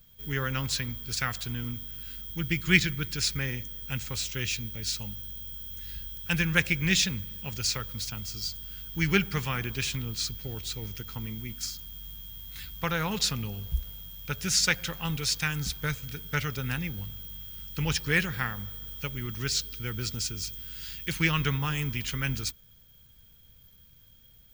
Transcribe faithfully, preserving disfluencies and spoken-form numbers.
we are announcing this afternoon will be greeted with dismay and frustration by some. And in recognition of the circumstances, we will provide additional supports over the coming weeks. But I also know that this sector understands better than anyone the much greater harm that we would risk to their businesses if we undermine the tremendous